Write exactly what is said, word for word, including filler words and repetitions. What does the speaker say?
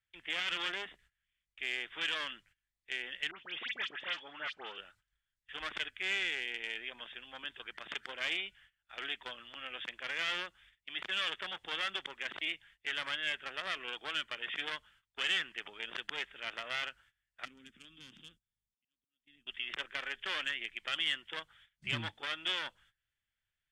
veinte árboles que fueron, eh, en un principio empezaron como una poda. Yo me acerqué, eh, digamos, en un momento que pasé por ahí, hablé con uno de los encargados y me dice, no, lo estamos podando porque así es la manera de trasladarlo, lo cual me pareció coherente, porque no se puede trasladar árboles frondosos, tiene que utilizar carretones y equipamiento, digamos, mm. cuando